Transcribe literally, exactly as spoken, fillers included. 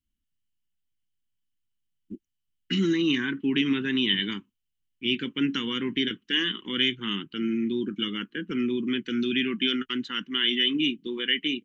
नहीं यार, पूड़ी में मजा नहीं आएगा। एक अपन तवा रोटी रखते हैं, और एक हाँ तंदूर लगाते हैं। तंदूर में तंदूरी रोटी और नान साथ में आ ही जाएंगी, दो वैरायटी।